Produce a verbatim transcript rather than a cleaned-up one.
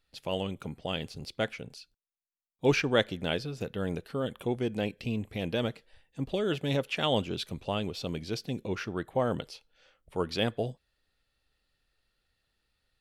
following compliance inspections. OSHA recognizes that during the current COVID nineteen pandemic, employers may have challenges complying with some existing OSHA requirements. For example,